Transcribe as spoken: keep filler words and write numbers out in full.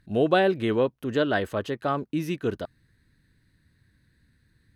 Mobile घेवप तुज्या लायफाचें काम इझी करता.